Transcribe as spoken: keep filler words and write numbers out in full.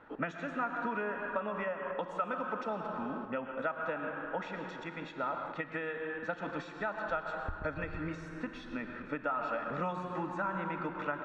Mężczyzna, który, panowie, od samego początku miał raptem osiem czy dziewięć lat, kiedy zaczął doświadczać pewnych mistycznych wydarzeń, rozbudzaniem jego pragnienia